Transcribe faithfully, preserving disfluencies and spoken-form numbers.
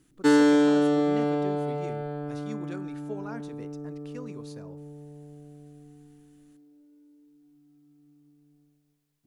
but such a path would never do for you, as you would only fall out of it and kill yourself.